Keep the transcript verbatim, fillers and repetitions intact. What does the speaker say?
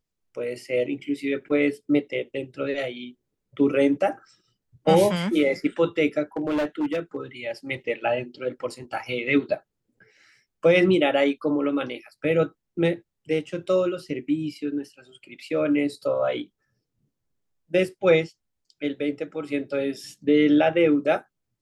Puede ser, inclusive puedes meter dentro de ahí tu renta, o uh-huh. si es hipoteca como la tuya, podrías meterla dentro del porcentaje de deuda. Puedes mirar ahí cómo lo manejas, pero me, de hecho todos los servicios, nuestras suscripciones, todo ahí. Después, el veinte por ciento es de la deuda